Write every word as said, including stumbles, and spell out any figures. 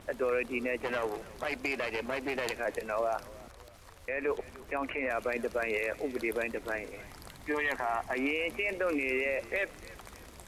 authority နဲ့ကျွန်တော်ပိုက်ပေးလိုက်တယ်ပိုက်ပေးလိုက်တဲ့ခါကျွန်တော်ကအဲလိုကြောင်းချင်းရပိုင်းတစ်ပိုင်းရဲ့ဥပဒေပိုင်းတစ်ပိုင်းရဲ့ပြောရခါအရင်အကျဉ်းသုံးနေတဲ့